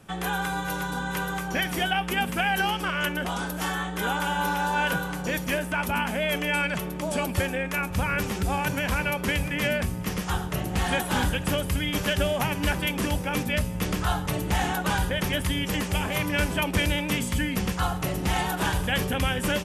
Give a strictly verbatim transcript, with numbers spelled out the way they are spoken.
If you love your fellow man, Lord, if you're a Bahamian, jumping in a pan, hold me hand up in the air. This music so sweet, you don't have nothing to compare. If you see this Bahamian jumping in the street, then to myself,